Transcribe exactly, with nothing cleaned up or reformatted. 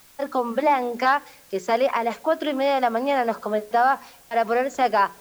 con Blanca, que sale a las cuatro y media de la mañana, nos comentaba, para ponerse acá.